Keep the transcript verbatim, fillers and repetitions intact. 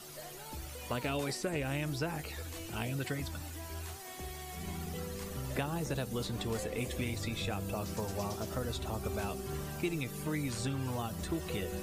Like I always say, I am Zach. I am the tradesman. Guys that have listened to us at H V A C Shop Talk for a while have heard us talk about getting a free Zoom Lock toolkit